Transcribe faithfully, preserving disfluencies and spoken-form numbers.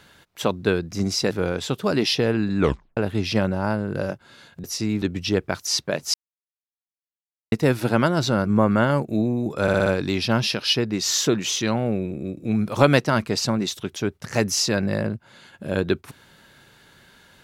sorte de, d'initiative, euh, surtout à l'échelle locale, régionale, euh, de budget participatif. On était vraiment dans un moment où euh, les gens cherchaient des solutions ou, ou remettaient en question les structures traditionnelles euh, de